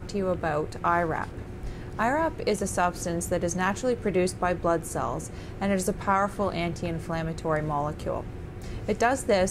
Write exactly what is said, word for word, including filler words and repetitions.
To you about I RAP. I RAP is a substance that is naturally produced by blood cells, and it is a powerful anti-inflammatory molecule. It does this